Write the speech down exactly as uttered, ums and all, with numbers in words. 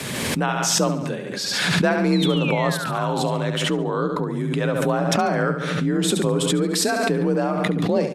not some things. That means when the boss piles on extra work or you get a flat tire, you're supposed to accept it without complaint.